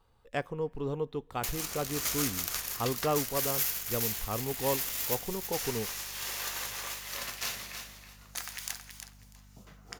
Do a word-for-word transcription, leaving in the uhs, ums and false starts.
এখনও প্রধানত কাঠের কাজের তৈরি হালকা উপাদান যেমন থার্মোকল, কখনও কখনও